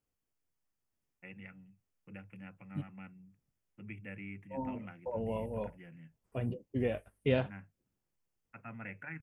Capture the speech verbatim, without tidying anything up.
lain yang udah punya pengalaman lebih dari tujuh oh, tahun lah gitu oh, wow, di pekerjaannya. Panjang juga ya. Nah, kata mereka